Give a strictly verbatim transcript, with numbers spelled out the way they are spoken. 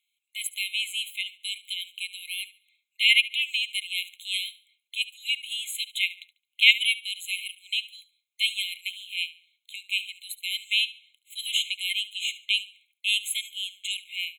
دستاویزی فلم پر کام کے دوران ڈائریکٹر نے دریافت کیا کہ کوئی بھی سبجیکٹ کیمرے پر ظاہر ہونے کو تیار نہیں ہے کیونکہ ہندوستان میں فحش نگاری کی شوٹنگ ایک سنگین جرم ہے۔